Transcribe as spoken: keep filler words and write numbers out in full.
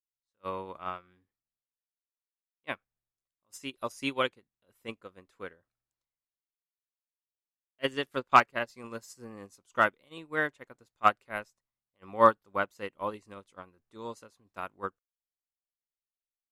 So um, yeah, I'll see. I'll see what I could think of in Twitter. That's it for the podcast. You can listen and subscribe anywhere. Check out this podcast and more at the website. All these notes are on the dual assessment dot wordpress.